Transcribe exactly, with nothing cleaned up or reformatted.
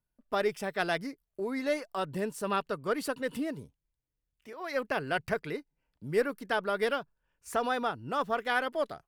परीक्षाका लागि उहिल्यै अध्ययन समाप्त गरिसक्ने थिएँ नि। त्यो एउटा लट्ठकले मेरो किताब लगेर समयमा नफर्काएर पो त!